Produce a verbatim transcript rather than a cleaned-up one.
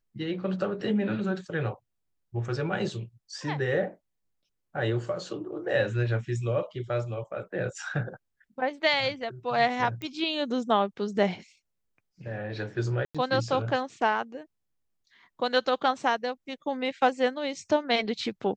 E aí, quando eu tava terminando os oito, eu falei, não, vou fazer mais um. Se É, der, aí eu faço o dez, né? Já fiz nove, quem faz nove faz dez. faz dez, é, pô, é rapidinho dos nove pros dez. É, já fiz o mais Quando eu difícil, tô né? cansada, quando eu tô cansada, eu fico me fazendo isso também, do tipo,